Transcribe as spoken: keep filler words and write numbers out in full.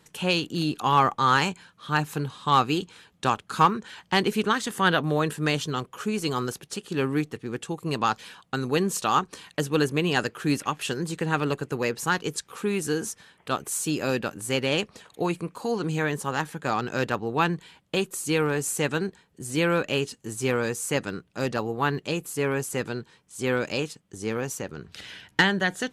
K E R I hyphen Harvey dot com. And if you'd like to find out more information on cruising on this particular route that we were talking about on Windstar, as well as many other cruise options, you can have a look at the website. It's cruises dot co dot z a, or you can call them here in South Africa on zero one one, eight zero seven, zero eight zero seven, zero one one, eight zero seven, zero eight zero seven. And that's it